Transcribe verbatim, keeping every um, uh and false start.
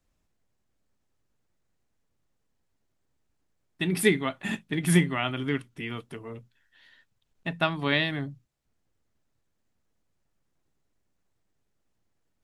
Tiene que seguir, jugando- tiene que seguir jugando, es divertido este juego. Es tan bueno.